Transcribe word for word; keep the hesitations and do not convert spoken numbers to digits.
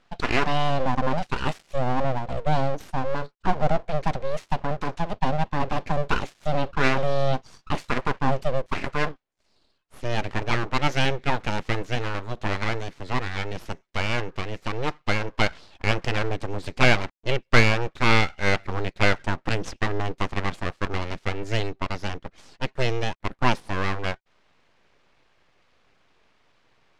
fare loro manifesti, varie idee, insomma, al gruppo interviste, quant'altro dipende poi dai contesti nei quali è stata poi utilizzata. Sì, ricordiamo per esempio che la fanzina ha avuto una grande diffusione negli anni settanta, inizio anni ottanta, anche in ambito musicale. Il punk è comunicato principalmente attraverso la forma delle fanzine, per esempio, e quindi per questo è una